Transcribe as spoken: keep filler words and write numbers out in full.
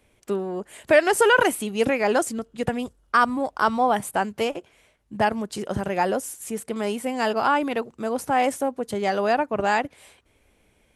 tú. Pero no es solo recibir regalos, sino yo también amo, amo bastante dar muchísimos, o sea, regalos. Si es que me dicen algo, ay, mire, me gusta esto, pues ya lo voy a recordar